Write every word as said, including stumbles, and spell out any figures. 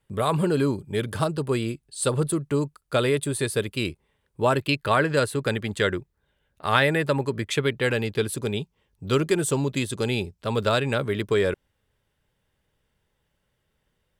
బ్రాహ్మణులు నిర్ఘాంతపోయి సభచుట్టూ కలయచూసేసరికి వారికి కాళిదాసు కనిపించాడు. ఆయనే తమకు భిక్ష పెట్టాడని తెలుసుకుని దొరికిన సొమ్ము తీసుకుని తమ దారిన వెళ్ళిపోయారు.